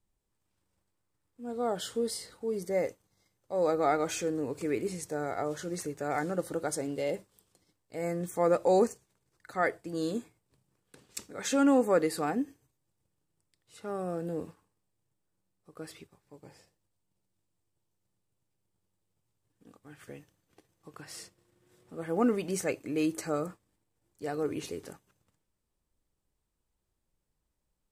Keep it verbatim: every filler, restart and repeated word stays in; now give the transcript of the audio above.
Oh my gosh, who's who is that? Oh, I got I got Shonu. Okay, wait, this is the I will show this later. I know the photo cards are in there. And for the oath card thingy, I got Shonu for this one. Shonu. Focus, people, focus. I got my friend. Focus. Oh gosh, I want to read this like later. Yeah, I'm gonna read this later.